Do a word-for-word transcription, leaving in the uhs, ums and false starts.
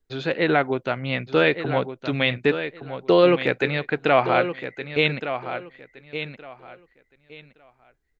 Eso es el agotamiento de como tu mente, todo lo que ha tenido que trabajar en, en